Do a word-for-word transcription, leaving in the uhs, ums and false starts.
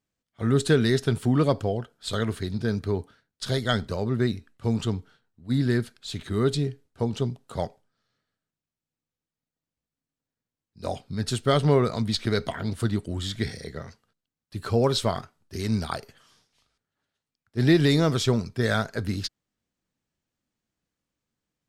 Har du lyst til at læse den fulde rapport, så kan du finde den på w w w punktum we live security punktum com. Nå, men til spørgsmålet, om vi skal være bange for de russiske hackere. Det korte svar, det er nej. Den lidt længere version, det er, at vi ikke